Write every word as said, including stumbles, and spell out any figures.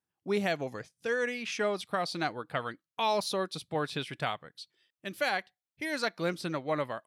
We have over thirty shows across the network covering all sorts of sports history topics. In fact, here's a glimpse into one of our